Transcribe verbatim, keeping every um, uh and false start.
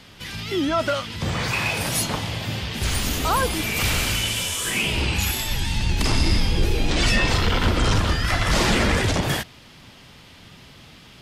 嫌だ。アウト。